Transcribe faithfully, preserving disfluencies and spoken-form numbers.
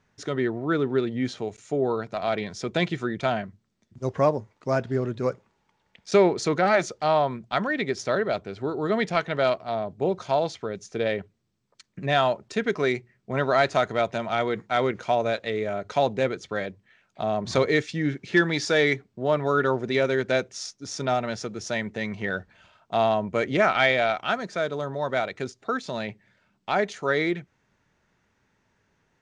it's going to be really, really useful for the audience. So thank you for your time. No problem. Glad to be able to do it. So, so guys, um, I'm ready to get started about this. We're, we're going to be talking about uh, bull call spreads today. Now, typically, whenever I talk about them, I would I would call that a uh, call debit spread. Um, so if you hear me say one word over the other, that's synonymous of the same thing here. Um, but yeah, I uh, I'm excited to learn more about it because personally, I trade